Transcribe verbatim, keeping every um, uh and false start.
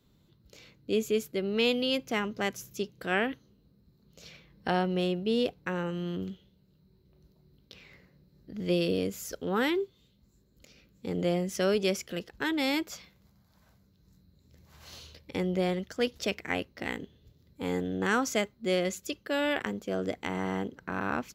This is the mini template sticker. Uh, maybe um this one, and then so just click on it and then click check icon, and now set the sticker until the end of